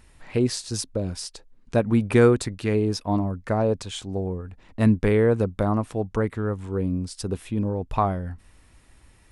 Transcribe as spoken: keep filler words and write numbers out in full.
Haste is best, that we go to gaze on our Geatish lord, and bear the bountiful breaker of rings to the funeral pyre.